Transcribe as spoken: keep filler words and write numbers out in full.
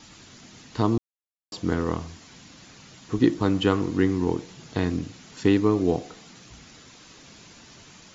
Taman Mas Merah, Bukit Panjang Ring Road and Faber Walk.